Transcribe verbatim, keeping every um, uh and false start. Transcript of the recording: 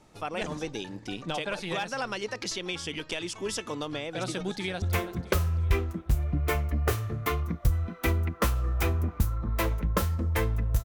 Farla ai non vedenti. No, cioè, però guarda si... la maglietta che si è messo e gli occhiali scuri, secondo me. Però se butti via la...